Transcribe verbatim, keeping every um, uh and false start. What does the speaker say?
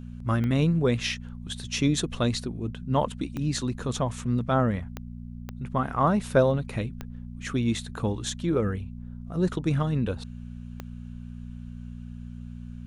My main wish was to choose a place that would not be easily cut off from the barrier, and my eye fell on a cape which we used to call the Scuery, a little behind us.